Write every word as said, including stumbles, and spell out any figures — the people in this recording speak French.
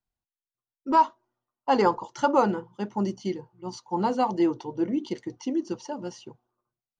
Bah! Elle est encore très bonne, répondit-il, lorsqu'on hasardait autour de lui quelques timides observations.